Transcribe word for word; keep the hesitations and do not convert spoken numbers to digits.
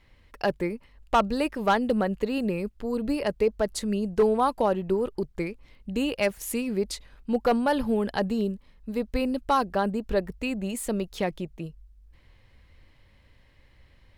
ਅਤੇ ਪਬਲਿਕ ਵੰਡ ਮੰਤਰੀ ਨੇ ਪੂਰਬੀ ਅਤੇ ਪੱਛਮੀ ਦੋਵਾਂ ਕੋਰੀਡੋਰ ਉੱਤੇ ਡੀ ਐੱਫ ਸੀ ਵਿੱਚ ਮੁਕੰਮਲ ਹੋਣ ਅਧੀਨ ਵਿਭਿੰਨ ਭਾਗਾਂ ਦੀ ਪ੍ਰਗਤੀ ਦੀ ਸਮੀਖਿਆ ਕੀਤੀ।